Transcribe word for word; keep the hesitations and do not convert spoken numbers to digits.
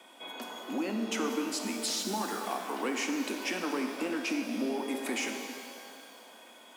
Wind turbines need smarter operation to generate energy more efficiently.